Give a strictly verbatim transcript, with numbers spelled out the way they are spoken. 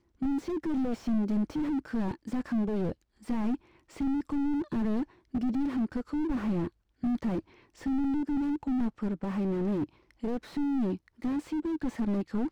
मोनसे गोरलैसिन दिन्थि हांखोआ जाखांबोयो जाय सेमिकलन आरो गिदिर हांखोखौ बाहाया, नाथाय सोमोन्दो गोनां कमाफोर बाहायनानै रेबसुंनि गासैबो गोसारनायखौ